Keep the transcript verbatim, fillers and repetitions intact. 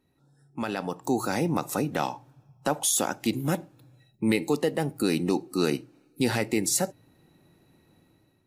mà là một cô gái mặc váy đỏ, tóc xõa kín mắt. Miệng cô ta đang cười nụ cười như hai tên sắt.